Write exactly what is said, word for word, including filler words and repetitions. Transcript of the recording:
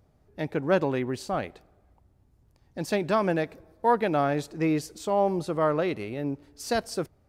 and could readily recite. And Saint Dominic organized these Psalms of Our Lady in sets of